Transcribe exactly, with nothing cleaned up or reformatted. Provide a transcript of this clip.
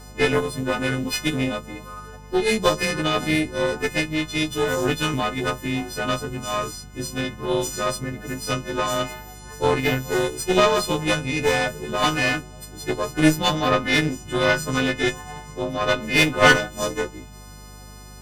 Then I was in the mirror मुश्किल में आती कोई बातें बना के और देखेंगे कि जो ओरिजिनल मारी होती सना सदीनाल इसमें वो जास्मिन क्रिम्सन इलान ओरिएंट को उसके अलावा सोबियन हीर है इलान है उसके बाद क्रिस्मा हमारा मेन जो है समझ लेके वो हमारा मेन गार्ड है मार्गेटी